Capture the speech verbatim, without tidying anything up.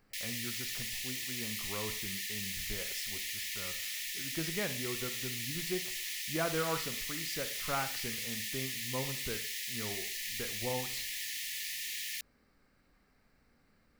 and you're just completely engrossed in, in this with just the, because again, you know, the, the music, yeah, there are some preset tracks and, and things, moments that, you know, that won't,